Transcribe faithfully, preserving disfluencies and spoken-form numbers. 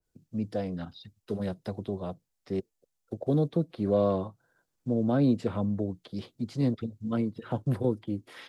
みたいな仕事もやったことがあって、そこの時は、もう毎日繁忙期、いちねんと毎日繁忙期